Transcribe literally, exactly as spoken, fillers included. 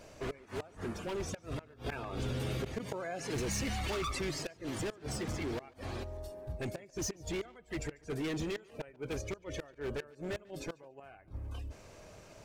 weighs less than twenty-seven hundred pounds. The Cooper S is a six point two second zero to sixty rocket. And thanks to some geometry tricks that the engineers played with this turbocharger, there is minimal turbo lag.